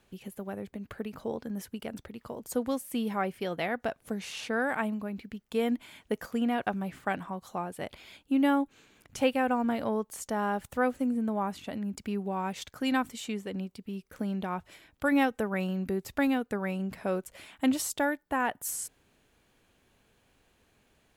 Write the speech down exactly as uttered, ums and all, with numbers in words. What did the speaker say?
because the weather's been pretty cold and this weekend's pretty cold. So we'll see how I feel there. But for sure, I'm going to begin the clean out of my front hall closet. You know, take out all my old stuff, throw things in the wash that need to be washed, clean off the shoes that need to be cleaned off, bring out the rain boots, bring out the raincoats, and just start that